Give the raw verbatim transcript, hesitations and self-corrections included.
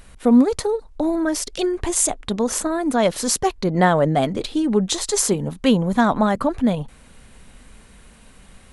From little, almost imperceptible signs I have suspected now and then that he would just as soon have been without my company.